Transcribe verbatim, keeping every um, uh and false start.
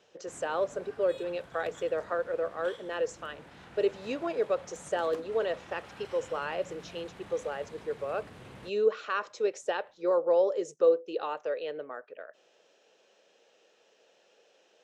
to sell. Some people are doing it for, I say, their heart or their art, and that is fine. But if you want your book to sell and you want to affect people's lives and change people's lives with your book, you have to accept your role is both the author and the marketer.